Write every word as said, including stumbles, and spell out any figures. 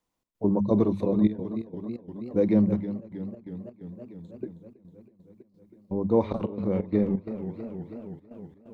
والمقابر الفرعونيه لا جامده. هو الجو حر جامد.